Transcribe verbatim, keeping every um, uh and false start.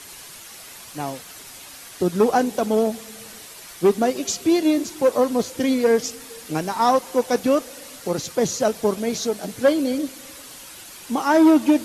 Now, tudluan ta mo, with my experience for almost three years, nga na-out ko kadyot for special formation and training, maayo gyud